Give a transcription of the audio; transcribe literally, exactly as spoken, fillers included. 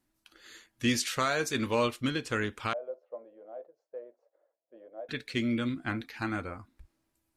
These trials involved military pilots from the United States, the United Kingdom and Canada.